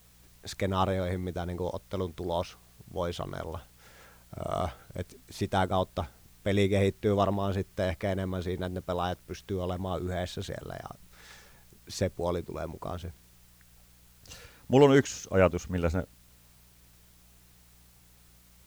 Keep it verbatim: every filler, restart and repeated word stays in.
skenaarioihin, mitä niin kuin ottelun tulos voi sanella. Öö, et sitä kautta peli kehittyy varmaan sitten ehkä enemmän siinä, että ne pelaajat pystyy olemaan yhdessä siellä ja se puoli tulee mukaan se. Mulla on yksi ajatus, millä se